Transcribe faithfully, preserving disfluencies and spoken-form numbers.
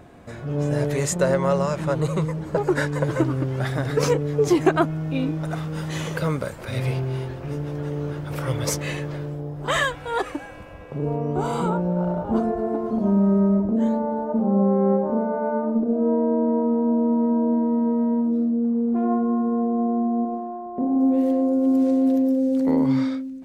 It's the happiest day of my life, honey. Johnny. Come back, baby. I promise.